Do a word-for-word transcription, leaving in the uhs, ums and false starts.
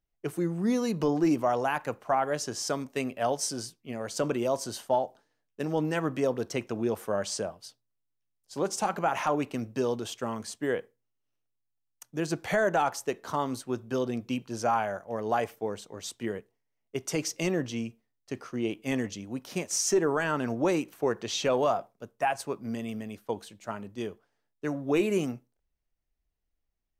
if we really believe our lack of progress is something else's, you know, or somebody else's fault, then we'll never be able to take the wheel for ourselves. So let's talk about how we can build a strong spirit. There's a paradox that comes with building deep desire or life force or spirit. It takes energy to create energy. We can't sit around and wait for it to show up, but that's what many, many folks are trying to do. They're waiting